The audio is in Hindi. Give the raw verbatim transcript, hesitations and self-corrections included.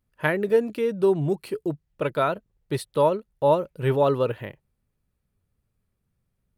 हैंडगन के दो मुख्य उप प्रकार पिस्तौल और रिवॉल्वर हैं।